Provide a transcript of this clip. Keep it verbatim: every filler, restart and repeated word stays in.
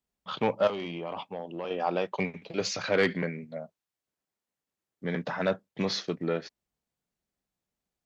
مخنوق قوي يا رحمة، والله عليا كنت لسه خارج من من امتحانات نصف ال...